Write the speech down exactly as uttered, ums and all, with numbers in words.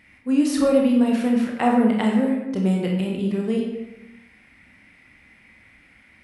Will you swear to be my friend forever and ever? Demanded Anne eagerly.